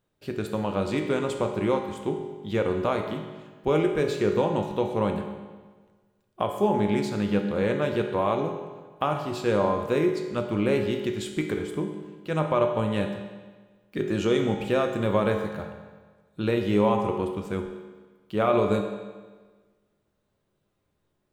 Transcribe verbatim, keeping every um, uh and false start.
Έρχεται στο μαγαζί του ένας πατριώτης του, γεροντάκι, που έλειπε σχεδόν οκτώ χρόνια. Αφού ομιλήσανε για το ένα, για το άλλο, άρχισε ο Αβδέιτς να του λέγει και τις πίκρες του και να παραπονιέται. «Και τη ζωή μου πια την ευαρέθηκα», λέγει ο άνθρωπος του Θεού. «Και άλλο δεν...»